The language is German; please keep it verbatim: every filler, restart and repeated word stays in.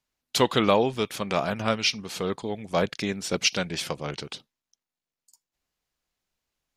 Tokelau wird von der einheimischen Bevölkerung weitgehend selbstständig verwaltet.